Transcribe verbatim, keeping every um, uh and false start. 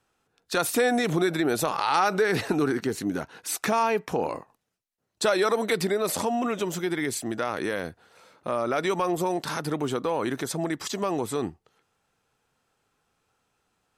자, 스탠리 보내드리면서 아델의 노래 듣겠습니다. 스카이폴. 자, 여러분께 드리는 선물을 좀 소개해드리겠습니다. 예, 어, 라디오 방송 다 들어보셔도 이렇게 선물이 푸짐한 곳은